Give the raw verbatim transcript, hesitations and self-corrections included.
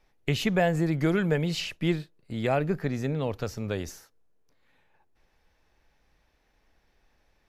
Eşi benzeri görülmemiş bir yargı krizinin ortasındayız.